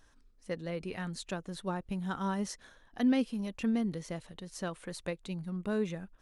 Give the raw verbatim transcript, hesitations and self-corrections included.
said Lady Anstruthers, wiping her eyes, and making a tremendous effort at self-respecting composure.